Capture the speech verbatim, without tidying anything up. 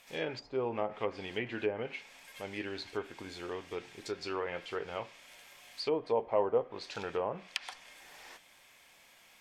and still not cause any major damage. My meter isn't perfectly zeroed, but it's at zero amps right now. So it's all powered up. Let's turn it on.